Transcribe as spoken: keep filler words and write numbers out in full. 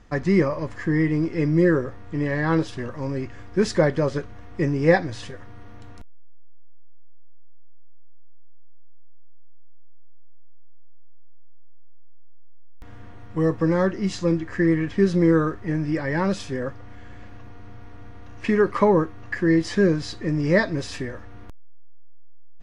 idea of creating a mirror in the ionosphere, only this guy does it in the atmosphere. Where Bernard Eastlund created his mirror in the ionosphere, Peter Cohort creates his in the atmosphere.